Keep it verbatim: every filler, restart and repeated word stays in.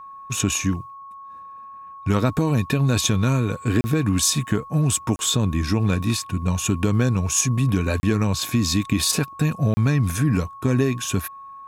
sociaux. Le rapport international révèle aussi que onze pour cent des journalistes dans ce domaine ont subi de la violence physique et certains ont même vu leurs collègues se